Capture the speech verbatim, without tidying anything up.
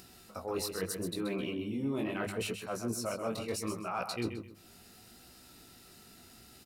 the Holy Spirit's been doing in you and in Archbishop Cozzens, so I'd love to hear some of that too.